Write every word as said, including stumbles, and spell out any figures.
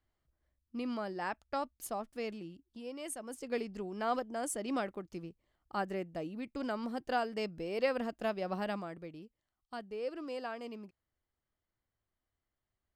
ನಿಮ್ಮ ಲ್ಯಾಪ್‌ಟಾಪ್ ಸಾಫ್ಟ್‌ವೇರ್‌ಲಿ ಏನೇ ಸಮಸ್ಯೆಗಳಿದ್ರೂ ನಾವದ್ನ ಸರಿ ಮಾಡ್ಕೊಡ್ತೀವಿ. ಆದ್ರೆ ದಯ್ವಿಟ್ಟು ನಮ್ಹತ್ರ ಅಲ್ದೇ ಬೇರೇವ್ರ್ ಹತ್ರ ವ್ಯವಹಾರ ಮಾಡ್ಬೇಡಿ. ಆ ದೇವ್ರ್ ಮೇಲಾಣೆ ನಿಮ್ಗೆ